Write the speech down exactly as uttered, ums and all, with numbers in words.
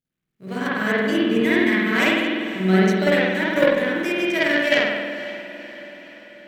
वह आदमी बिना नहाए ही मंच पर अपना प्रोग्राम देने चला गया।